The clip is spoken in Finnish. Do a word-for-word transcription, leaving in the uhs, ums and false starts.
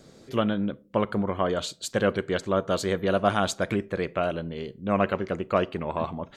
Tällainen palkkamurhaaja stereotypiasta laitetaan siihen vielä vähän sitä glitteriä päälle, niin ne on aika pitkälti kaikki nuo hahmot.